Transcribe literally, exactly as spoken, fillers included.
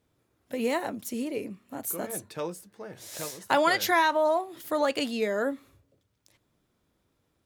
But yeah, Tahiti. That's Go that's. ahead. Tell us the plan. Tell us. The I want to travel for like a year.